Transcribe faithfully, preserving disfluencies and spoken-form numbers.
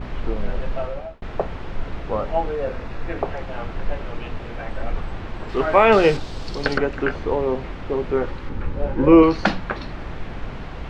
What? So finally, when you get this oil filter loose,